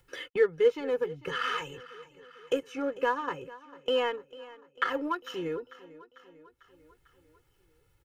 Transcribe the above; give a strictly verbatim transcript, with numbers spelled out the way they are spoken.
Your vision is a guide. It's your guide. And I want you